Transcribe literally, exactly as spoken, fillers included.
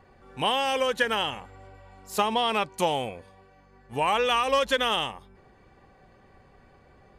మా ఆలోచన సమానత్వం, వాళ్ళ ఆలోచన